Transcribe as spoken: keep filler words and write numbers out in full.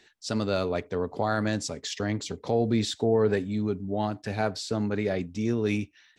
some of the, like the requirements, like strengths or Kolbe score that you would want to have somebody ideally